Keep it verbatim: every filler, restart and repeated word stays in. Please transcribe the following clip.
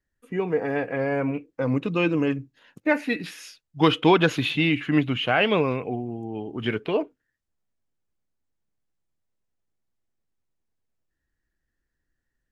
Filme é, é, mu- é muito doido mesmo. Você assis- gostou de assistir os filmes do Shyamalan, o, o diretor?